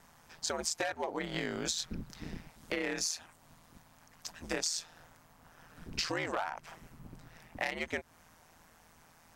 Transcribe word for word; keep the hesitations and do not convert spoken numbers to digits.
So instead what we use is this tree wrap, and you can